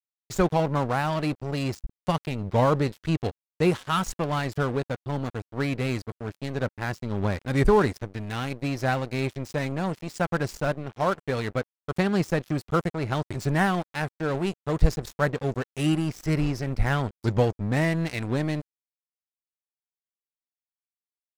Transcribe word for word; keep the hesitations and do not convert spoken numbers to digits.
so-called morality police, fucking garbage people. They hospitalized her with a coma for three days before she ended up passing away. Now, the authorities have denied these allegations, saying, no, she suffered a sudden heart failure, but her family said she was perfectly healthy. And so now, after a week, protests have spread to over eighty cities and towns, with both men and women